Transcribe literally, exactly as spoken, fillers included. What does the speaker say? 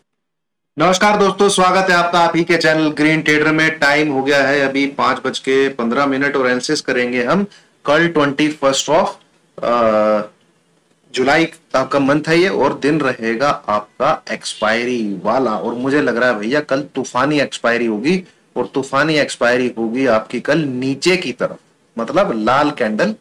नमस्कार दोस्तों, स्वागत है आपका आप ही के चैनल ग्रीन ट्रेडर में। टाइम हो गया है अभी पांच बज के पंद्रह मिनट और एनालिसिस करेंगे हम कल ट्वेंटी फर्स्ट ऑफ जुलाई का मंथ है ये, और दिन रहेगा आपका एक्सपायरी वाला। और मुझे लग रहा है भैया कल तूफानी एक्सपायरी होगी, और तूफानी एक्सपायरी होगी आपकी कल नीचे की तरफ, मतलब लाल कैंडल